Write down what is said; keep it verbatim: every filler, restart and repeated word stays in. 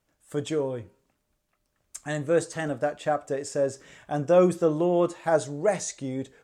for joy. And in verse ten of that chapter it says, and those the Lord has rescued